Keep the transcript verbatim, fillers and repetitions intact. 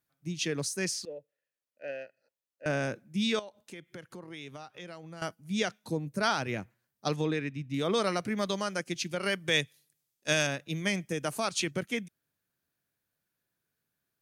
dice lo stesso eh, eh, Dio che percorreva era una via contraria al volere di Dio. Allora la prima domanda che ci verrebbe eh, in mente da farci è perché